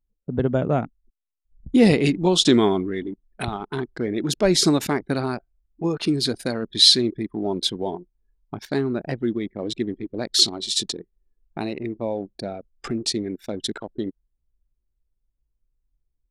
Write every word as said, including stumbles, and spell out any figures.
a bit about that. Yeah, it was demand, really, uh, at Glyn. It was based on the fact that I, working as a therapist, seeing people one-to-one, I found that every week I was giving people exercises to do, and it involved uh, printing and photocopying